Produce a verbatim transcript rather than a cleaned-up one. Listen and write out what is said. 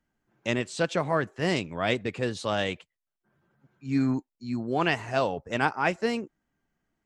And it's such a hard thing, right? Because like you, you want to help. And I, I think